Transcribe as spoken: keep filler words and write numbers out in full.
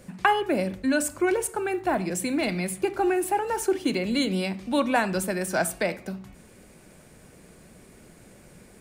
Al ver los crueles comentarios y memes que comenzaron a surgir en línea burlándose de su aspecto.